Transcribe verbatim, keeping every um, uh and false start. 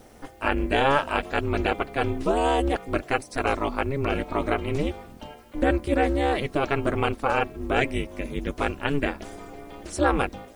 Anda akan mendapatkan banyak berkat secara rohani melalui program ini, dan kiranya itu akan bermanfaat bagi kehidupan Anda. Selamat